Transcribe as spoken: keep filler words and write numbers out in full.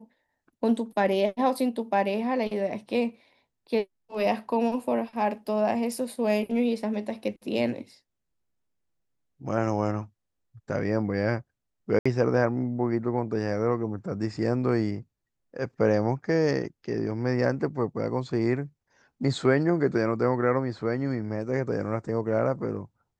con tu pareja o sin tu pareja, la idea es que, que veas cómo forjar todos esos sueños y esas metas que tienes. Bueno, bueno, está bien, voy a, voy a quizás dejarme un poquito contagiar de lo que me estás diciendo y esperemos que, que Dios mediante pues pueda conseguir mis sueños, que todavía no tengo claro mis sueños y mis metas, que todavía no las tengo claras, pero